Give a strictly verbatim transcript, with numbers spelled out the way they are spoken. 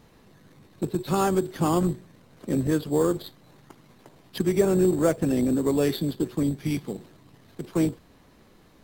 that the time had come, in his words, to begin a new reckoning in the relations between people, between